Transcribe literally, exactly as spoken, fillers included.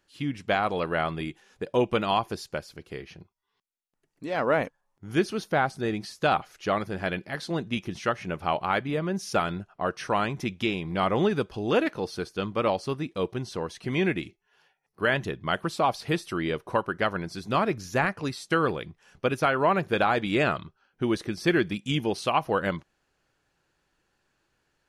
huge battle around the, the open office specification. Yeah, right. This was fascinating stuff. Jonathan had an excellent deconstruction of how I B M and Sun are trying to game not only the political system, but also the open source community. Granted, Microsoft's history of corporate governance is not exactly sterling, but it's ironic that I B M, who was considered the evil software empire,